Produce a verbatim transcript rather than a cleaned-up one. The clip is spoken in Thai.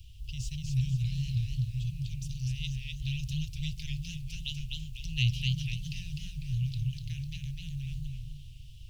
พี่เส้นเรื่องอะไรทำทำสไลด์เดี๋ยวเราจะมาคุยกันว่าเอาเอาตรงไหนที่ไหนที่มันแก้ได้เราทำด้วยกันไม่เอาไม่เอา